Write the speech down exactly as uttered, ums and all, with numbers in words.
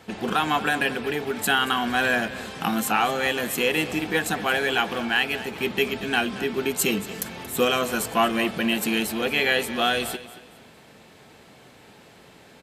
குர்ரா மாப்பிள்ளைன்னு ரெண்டு பிடி பிடிச்சான். ஆனால் அவன் மேலே அவன் சாகவே இல்லை. சரி திருப்பி அடிச்சா படவே இல்லை. அப்புறம் மேகத்தை கிட்ட கிட்டுன்னு அழுத்தி பிடிச்சி சோலோ வர்சஸ் ஸ்குவாட் வைப் பண்ணியாச்சு கைஸ். ஓகே கைஸ், பாய்.